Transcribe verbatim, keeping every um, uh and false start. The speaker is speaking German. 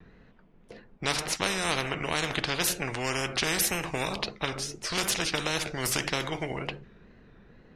Nach zwei Jahren mit nur einem Gitarristen wurde Jason Hoard als zusätzlicher Livemusiker geholt.